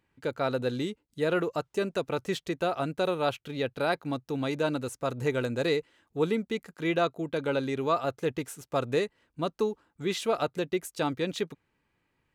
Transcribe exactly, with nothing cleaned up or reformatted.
ಏಕಕಾಲದಲ್ಲಿ ಎರಡು ಅತ್ಯಂತ ಪ್ರತಿಷ್ಠಿತ ಅಂತರರಾಷ್ಟ್ರೀಯ ಟ್ರ್ಯಾಕ್ ಮತ್ತು ಮೈದಾನದ ಸ್ಪರ್ಧೆಗಳೆಂದರೆ ಒಲಿಂಪಿಕ್ ಕ್ರೀಡಾಕೂಟಗಳಲ್ಲಿರುವ ಅಥ್ಲೆಟಿಕ್ಸ್ ಸ್ಪರ್ಧೆ ಮತ್ತು ವಿಶ್ವ ಅಥ್ಲೆಟಿಕ್ಸ್ ಚಾಂಪಿಯನ್ಷಿಪ್ಗಳು.